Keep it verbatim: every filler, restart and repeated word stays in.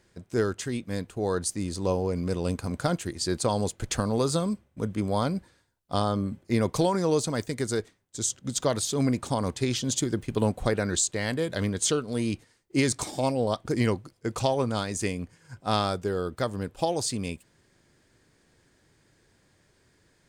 their treatment towards these low and middle income countries. It's almost paternalism would be one. Um, you know, colonialism, I think, is a it's, a, it's got so many connotations to it that people don't quite understand it. I mean, it certainly is coloni- you know, colonizing uh, their government policy making.